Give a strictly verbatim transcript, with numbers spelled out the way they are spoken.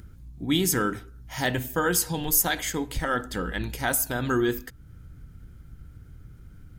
Wizard had the first homosexual character and cast member with